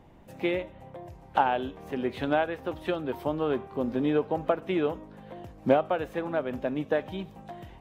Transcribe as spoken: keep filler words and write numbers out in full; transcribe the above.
que al seleccionar esta opción de fondo de contenido compartido, me va a aparecer una ventanita aquí.